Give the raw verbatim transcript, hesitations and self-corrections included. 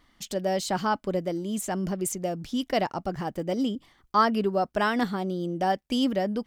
ಮಹಾರಾಷ್ಟ್ರದ ಶಹಾಪುರದಲ್ಲಿ ಸಂಭವಿಸಿದ ಭೀಕರ ಅಪಘಾತದಲ್ಲಿ ಆಗಿರುವ ಪ್ರಾಣಹಾನಿಯಿಂದ ತೀವ್ರ ದುಃಖ